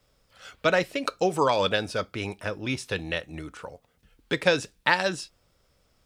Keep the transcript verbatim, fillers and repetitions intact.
But I think overall it ends up being at least a net neutral. Because as